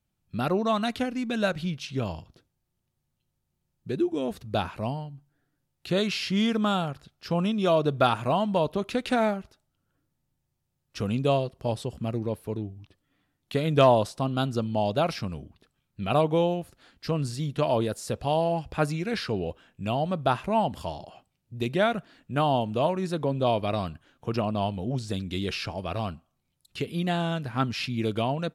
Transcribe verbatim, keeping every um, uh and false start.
مرو را نکردی به لب هیچ یاد. بدو گفت بهرام که شیر مرد، چون این یاد بهرام با تو که کرد؟ چون این داد پاسخ مرو را فرود، که این داستان من ز مادر شنود. مرا گفت چون زی تو آید سپاه، پذیره شو و نام بهرام خواه. دگر نامداری ز گنداوران، کجا نام او زنگه شاوران. که اینند همشیرگان